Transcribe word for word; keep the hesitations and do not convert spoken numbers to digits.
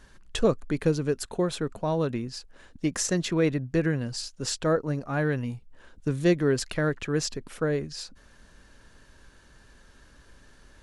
took because of its coarser qualities, the accentuated bitterness, the startling irony, the vigorous characteristic phrase.